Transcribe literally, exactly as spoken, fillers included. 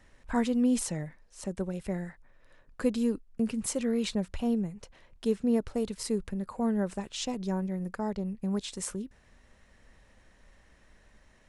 "Pardon me, sir," said the wayfarer. "Could you, in consideration of payment, give me a plate of soup and a corner of that shed yonder in the garden in which to sleep?"